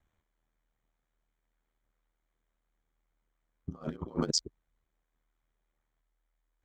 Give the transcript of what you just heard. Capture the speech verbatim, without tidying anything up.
Mario Gomez.